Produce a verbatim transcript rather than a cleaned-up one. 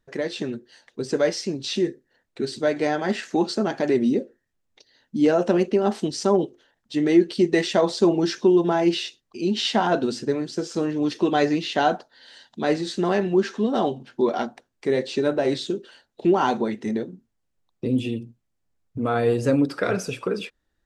creatina. Você vai sentir que você vai ganhar mais força na academia e ela também tem uma função de meio que deixar o seu músculo mais inchado. Você tem uma sensação de músculo mais inchado, mas isso não é músculo, não. Tipo, a creatina dá isso com água, entendeu? Entendi. Mas é muito caro essas coisas?